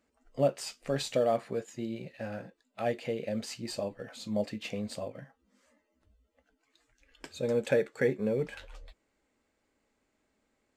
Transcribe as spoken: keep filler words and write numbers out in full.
let's first start off with the uh, I K M C solver, so multi-chain solver. So I'm going to type create node.